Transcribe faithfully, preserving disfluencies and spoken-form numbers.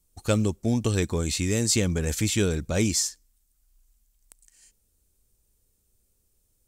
buscando puntos de coincidencia en beneficio del país.